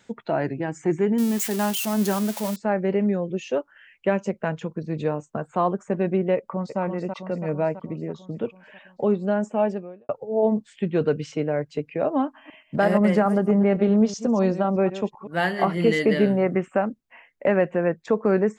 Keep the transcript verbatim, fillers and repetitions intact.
Çok da ayrı. Ya Sezen'in mesela şu an canlı konser veremiyor oluşu gerçekten çok üzücü aslında. Sağlık sebebiyle konserlere çıkamıyor belki biliyorsundur. O yüzden sadece böyle o stüdyoda bir şeyler çekiyor ama ben onu Evet. canlı dinleyebilmiştim. O yüzden böyle çok Ben de ah keşke dinledim. dinleyebilsem. Evet evet çok öyle